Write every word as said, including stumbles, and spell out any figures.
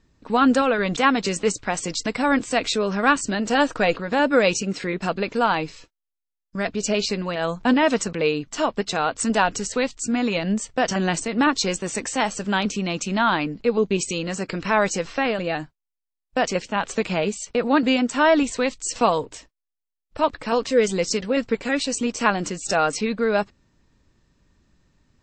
one dollar in damages. This presaged the current sexual harassment earthquake reverberating through public life. Reputation will, inevitably, top the charts and add to Swift's millions, but unless it matches the success of nineteen eighty-nine, it will be seen as a comparative failure. But if that's the case, it won't be entirely Swift's fault. Pop culture is littered with precociously talented stars who grew up